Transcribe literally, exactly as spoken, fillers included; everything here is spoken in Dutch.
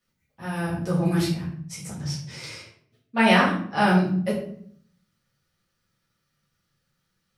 Uh, de honger, ja, dat is iets anders. Maar ja, um, het,